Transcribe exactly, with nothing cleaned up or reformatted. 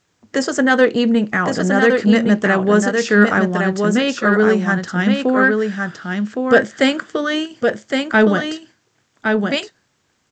This was another evening out, this was another, another commitment that I wasn't sure I wanted to make or really had time for. Really had time for. But thankfully, but thankfully, I went. I went.